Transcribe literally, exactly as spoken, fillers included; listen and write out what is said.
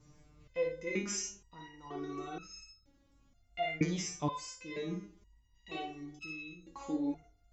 Ethics Anonymous, Alice of Skin, and J. Cool.